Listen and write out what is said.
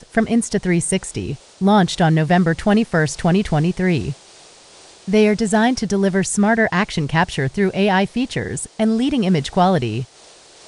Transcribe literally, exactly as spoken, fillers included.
from Insta three sixty, launched on November twenty-first, twenty twenty-three. They are designed to deliver smarter action capture through A I features and leading image quality.